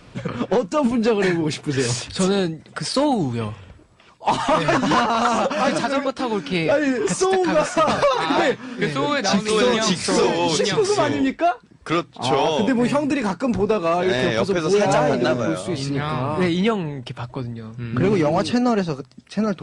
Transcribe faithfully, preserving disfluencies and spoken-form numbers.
어떤 분장을 해보고 싶으세요? 저는 그 소우요. 네. 아니, 자전거 타고 이렇게. 아니, 소우가. 근데, 네. 소우에 나오는 직소, 직소 아닙니까? 그렇죠. 아, 근데 뭐 네. 형들이 가끔 보다가 이렇게 네, 옆에서, 옆에서 살짝 봤나봐요. 볼 수 있으니까. 네, 인형 이렇게 봤거든요. 음. 그리고 영화 채널에서 채널